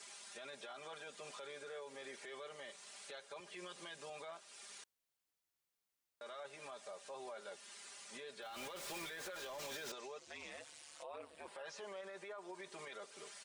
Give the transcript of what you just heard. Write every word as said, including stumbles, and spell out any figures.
यानी जानवर जो तुम खरीद रहे हो मेरी फेवर में, क्या कम कीमत में दूंगा? राहिमा का फहुआ लक, ये जानवर तुम लेकर जाओ, मुझे जरूरत नहीं है, और जो पैसे मैंने दिया वो भी तुम ही रख लो।